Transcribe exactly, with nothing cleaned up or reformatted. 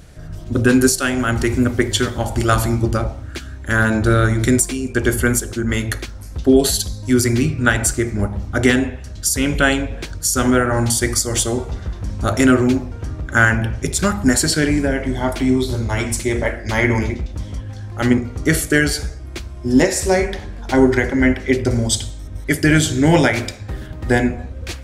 But then this time I'm taking a picture of the laughing Buddha, and uh, you can see the difference it will make post using the nightscape mode. Again, same time, somewhere around six or so uh, in a room, and it's not necessary that you have to use the nightscape at night only. I mean, if there's less light, I would recommend it the most. If there is no light, then